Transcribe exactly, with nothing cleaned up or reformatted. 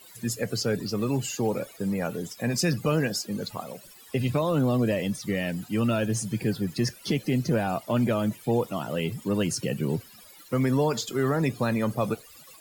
this episode is a little shorter than the others, and it says bonus in the title. If you're following along with our Instagram, you'll know this is because we've just kicked into our ongoing fortnightly release schedule. When we launched, we were only planning on publishing